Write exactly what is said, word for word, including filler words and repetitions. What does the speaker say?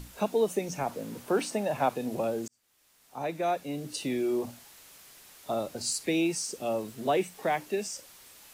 a couple of things happened. The first thing that happened was I got into a, a space of life practice